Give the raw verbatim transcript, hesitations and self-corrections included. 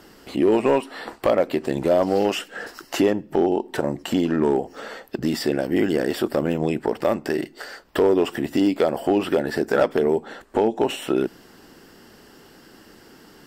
y otros, para que tengamos tiempo tranquilo, dice la Biblia. Eso también es muy importante. Todos critican, juzgan, etcétera, pero pocos... Eh,